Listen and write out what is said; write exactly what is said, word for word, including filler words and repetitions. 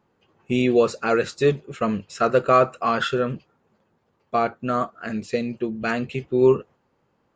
He was arrested from Sadakat Ashram, Patna and sent to Bankipore.